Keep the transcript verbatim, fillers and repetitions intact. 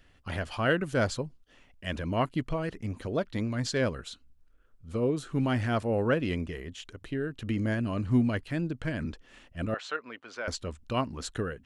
I have hired a vessel, and am occupied in collecting my sailors. Those whom I have already engaged appear to be men on whom I can depend, and are certainly possessed of dauntless courage.